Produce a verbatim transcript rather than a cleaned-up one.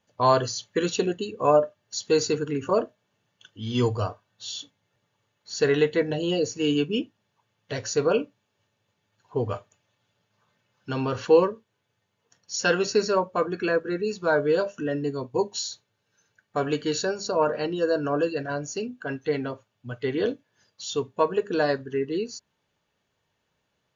or spirituality or specifically for yoga से related नहीं है, इसलिए ये भी टैक्सेबल होगा। Number four, services of public libraries by way of lending of books, publications or any other knowledge enhancing content of material. So public libraries